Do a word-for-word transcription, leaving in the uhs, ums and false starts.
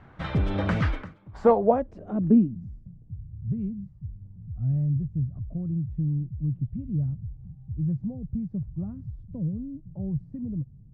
So what are beads? Beads, and this is according to Wikipedia, is a small piece of glass, stone, or similar